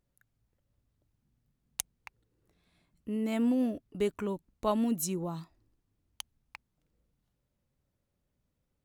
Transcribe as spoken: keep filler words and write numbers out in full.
Nemu beklok pamu jiwa.